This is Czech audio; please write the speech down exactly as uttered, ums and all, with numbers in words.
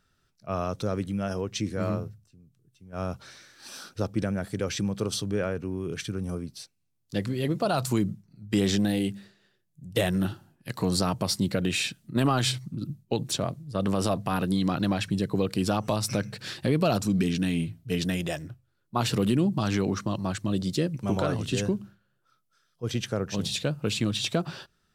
A to já vidím na jeho očích a mm. tím, tím já zapínám nějaký další motor v sobě a jedu ještě do něho víc. Jak, jak vypadá tvůj běžný den jako zápasníka, když nemáš třeba za dva, za pár dní nemáš mít jako velký zápas, tak jak vypadá tvůj běžný běžný den? Máš rodinu? Máš, jo, už má, máš malé dítě? Mám malé holčičku? Holčička roční. Holčička, roční holčička.